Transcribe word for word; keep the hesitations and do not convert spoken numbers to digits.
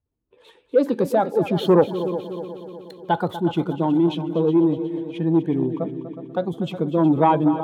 Если косяк очень широк, так как в случае, когда он меньше половины ширины переулка, так как в случае, когда он равен